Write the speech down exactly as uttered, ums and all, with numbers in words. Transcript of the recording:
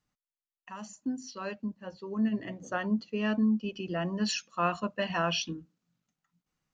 Erstens sollten Personen entsandt werden, die die Landessprache beherrschen.